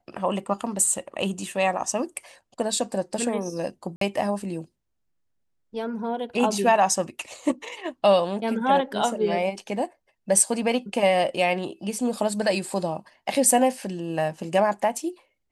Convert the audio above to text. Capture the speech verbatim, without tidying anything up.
هقول لك رقم بس اهدي شويه على اعصابك. ممكن اشرب ماشي. تلتاشر كوبايه قهوه في اليوم. يا نهارك اهدي شويه ابيض. على اعصابك. اه يا ممكن كمان نهارك توصل ابيض. معايا كده. بس خدي بالك، آه، يعني جسمي خلاص بدأ يفوضها اخر سنه في ال- في الجامعه بتاعتي.